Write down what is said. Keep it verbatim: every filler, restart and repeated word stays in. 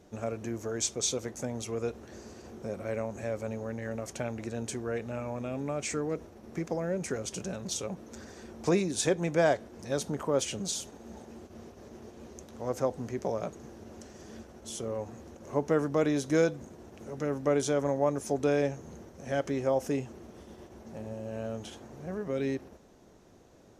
and how to do very specific things with it that I don't have anywhere near enough time to get into right now, and I'm not sure what people are interested in. So please hit me back, ask me questions. I love helping people out. So hope everybody is good. Hope everybody's having a wonderful day, happy, healthy, and everybody